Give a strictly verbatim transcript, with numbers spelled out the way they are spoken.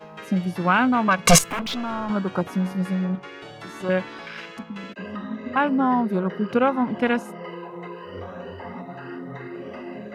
wizualną, artystyczną, edukacją związaną z wizualną, wielokulturową i teraz